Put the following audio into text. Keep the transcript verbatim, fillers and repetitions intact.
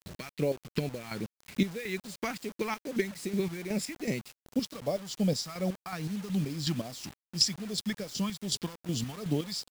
patrol tombaram. E veículos particulares também que se envolveram em acidente. Os trabalhos começaram ainda no mês de março. E segundo explicações dos próprios moradores,